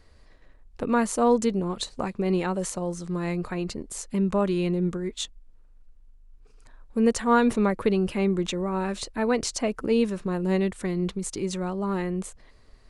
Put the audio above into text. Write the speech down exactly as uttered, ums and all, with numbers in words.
But my soul did not, like many other souls of my acquaintance, embody and embrute. When the time for my quitting Cambridge arrived, I went to take leave of my learned friend, Mister Israel Lyons.